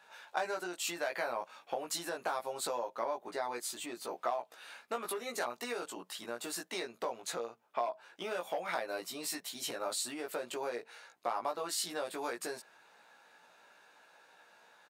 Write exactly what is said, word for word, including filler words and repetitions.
按照这个趋势来看哦，宏基正大丰收哦，搞不好股价会持续的走高。那么昨天讲的第二个主题呢，就是电动车。好，因为鸿海呢已经是提前了十月份就会把 Model C 呢就会正。